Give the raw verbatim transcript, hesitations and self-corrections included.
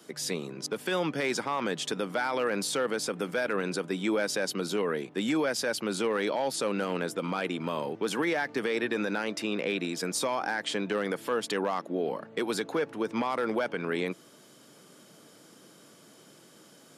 scenes. The film pays homage to the valor and service of the veterans of the U S S Missouri. The U S S Missouri, also known as the Mighty Mo, was reactivated in the nineteen eighties and saw action during the first Iraq War. It was equipped with modern weaponry and